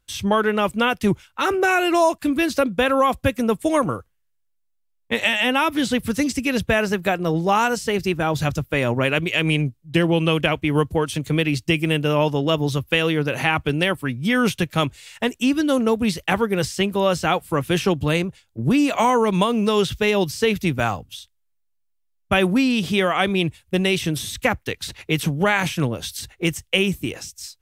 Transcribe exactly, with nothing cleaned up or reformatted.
smart enough not to. I'm not at all convinced I'm better off picking the former. And, and obviously, for things to get as bad as they've gotten, a lot of safety valves have to fail, right? I mean, I mean, there will no doubt be reports and committees digging into all the levels of failure that happened there for years to come. And even though nobody's ever going to single us out for official blame, we are among those failed safety valves. By we here, I mean the nation's skeptics, its rationalists, its atheists.